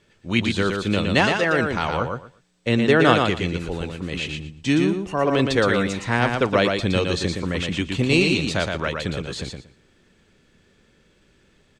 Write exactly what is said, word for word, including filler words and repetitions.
We deserve to know. Now they're in power, and they're not giving the full information. Do parliamentarians have the right to know this information? Do Canadians have the right to know this information?